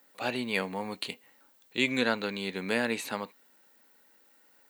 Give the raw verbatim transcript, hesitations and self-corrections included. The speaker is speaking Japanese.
パリに赴き、イングランドにいるメアリー様